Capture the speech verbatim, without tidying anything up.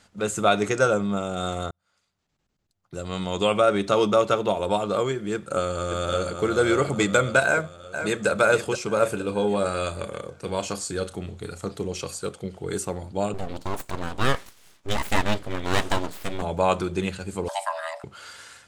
بس بعد كده لما لما الموضوع بقى بيطول بقى وتاخدوا على بعض قوي، بيبقى كل ده بيروح وبيبان بقى. بيبدأ بقى تخشوا بقى في اللي هو طباع شخصياتكم وكده. فانتوا لو شخصياتكم كويسة مع بعض ومتوافقة مع بعض، بيحصل بينكم المودة والسلام مع بعض، والدنيا خفيفة ولطيفة معاكم.